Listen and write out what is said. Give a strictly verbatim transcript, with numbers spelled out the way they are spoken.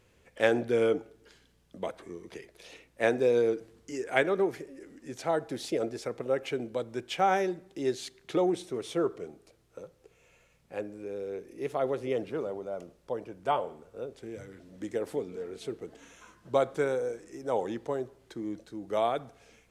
And, uh, but, okay. And uh, I don't know if it's hard to see on this reproduction, but the child is close to a serpent. Huh? And uh, if I was the angel, I would have pointed down. Huh? So yeah, be careful, there's a serpent. But, uh, no, he points to, to God.